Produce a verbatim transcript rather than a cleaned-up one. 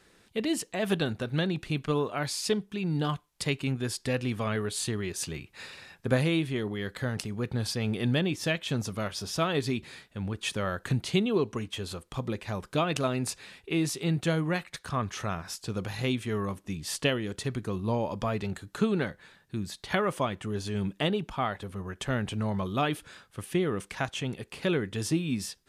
It is evident that many people are simply not taking this deadly virus seriously. The behaviour we are currently witnessing in many sections of our society, in which there are continual breaches of public health guidelines, is in direct contrast to the behaviour of the stereotypical law-abiding cocooner, who's terrified to resume any part of a return to normal life for fear of catching a killer disease.